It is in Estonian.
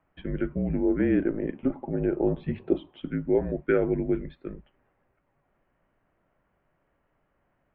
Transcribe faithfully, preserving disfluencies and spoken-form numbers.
mille kuuluva veeremi lõhkumine on sihtasutusel juba ammu peavalu valmistanud.